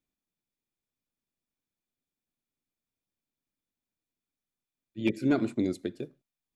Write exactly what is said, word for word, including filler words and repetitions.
Yatırım yapmış mıydınız peki?